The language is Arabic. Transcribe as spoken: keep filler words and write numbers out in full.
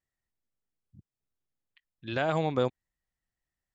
لا هم